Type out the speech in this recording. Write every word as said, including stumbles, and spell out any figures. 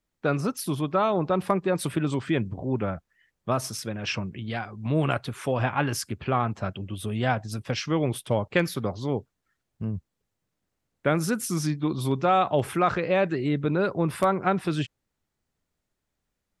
dann sitzt du so da und dann fängt er an zu philosophieren. Bruder, was ist, wenn er schon ja, Monate vorher alles geplant hat und du so, ja, diese Verschwörungstalk, kennst du doch so. Hm. Dann sitzen sie so da auf flache Erde-Ebene und fangen an für sich